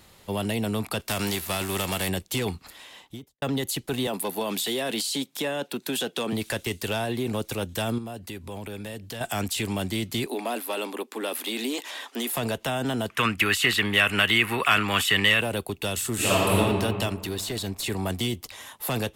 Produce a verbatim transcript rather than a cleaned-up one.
Ho anay nanomboka tamin'ny valo ora maraina teo. Hita tamin'ny Tsipria amin'ny vaovao amin'izay ary isika totoza atao amin'ny katedraly Notre-Dame de Bon Remède Antsiromandidy omaly valo amby roapolo avrily ny fangatahana natao amin'ny diocèse Miarinarivo any Monseigneur Rakotoary Soza Claude tamin'ny diocèse Antsiromandidy.